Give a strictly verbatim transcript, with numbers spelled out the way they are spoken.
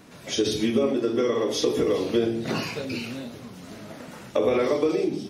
שסביבה מדבר הרב סופר הרבה, אבל הרבנים